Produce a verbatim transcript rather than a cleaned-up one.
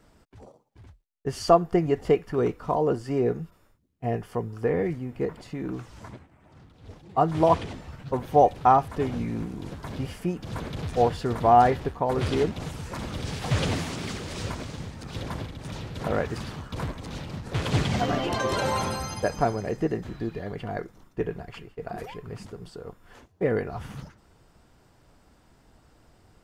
is something you take to a Colosseum, and from there you get to unlock a vault after you defeat or survive the Colosseum. Alright, this that time when I didn't do damage, I didn't actually hit, I actually missed them, so fair enough.